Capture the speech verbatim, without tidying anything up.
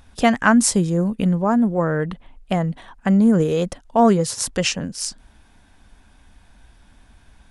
can answer you in one word and annihilate all your suspicions.